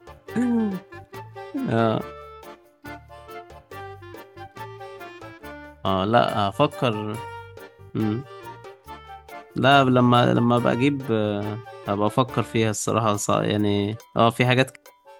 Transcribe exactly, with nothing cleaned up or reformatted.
آه. آه، لأ هافكّر. إمم. لأ، لمّا لمّا أبقى أجيب هابقى أفكّر فيها الصراحة ص يعني آه، في حاجات